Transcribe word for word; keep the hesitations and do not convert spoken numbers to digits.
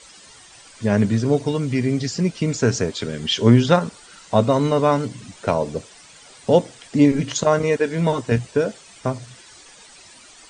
Yani bizim okulun birincisini kimse seçmemiş. O yüzden adamla ben kaldım. Hop diye üç saniyede bir mat etti. Ha,